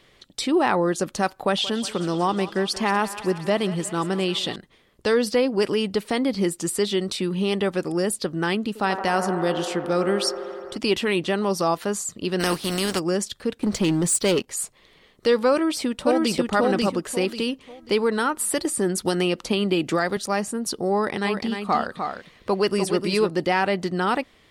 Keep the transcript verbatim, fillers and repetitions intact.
Two hours of tough questions from the lawmakers tasked with vetting his nomination. Thursday, Whitley defended his decision to hand over the list of ninety-five thousand registered voters to the Attorney General's office, even though he knew the list could contain mistakes. They're voters who told voters the Department told of Public Safety they were not citizens when they obtained a driver's license or an, or I D, an card. I D card. But Whitley's but review of the data did not